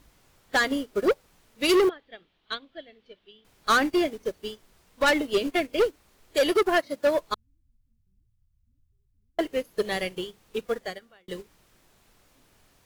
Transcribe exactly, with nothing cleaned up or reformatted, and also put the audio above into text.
కానీ ఇప్పుడు వీళ్ళు మాత్రం అంకుల్ అని చెప్పి ఆంటీ అని చెప్పి వాళ్ళు ఏంటంటే తెలుగు భాషతో కలిపేస్తున్నారండి ఇప్పుడు తరం వాళ్ళు.